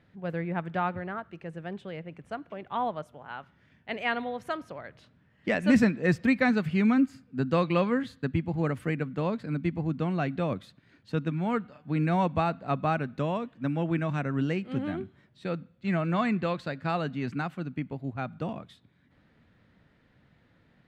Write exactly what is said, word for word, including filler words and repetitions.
whether you have a dog or not, because eventually I think at some point all of us will have an animal of some sort. Yeah, so listen, there's three kinds of humans: the dog lovers, the people who are afraid of dogs, and the people who don't like dogs. So the more we know about, about a dog, the more we know how to relate mm-hmm. to them. So, you know, knowing dog psychology is not for the people who have dogs.